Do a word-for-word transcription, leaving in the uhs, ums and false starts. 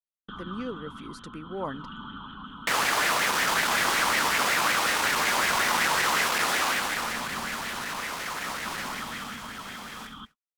The mule refused to be warned.